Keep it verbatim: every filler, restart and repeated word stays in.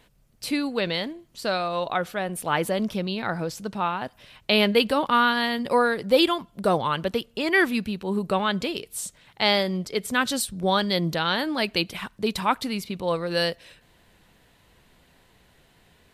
two women, so our friends Liza and Kimmy are hosts of the pod, and they go on, or they don't go on, but they interview people who go on dates. And it's not just one and done. Like they they talk to these people over the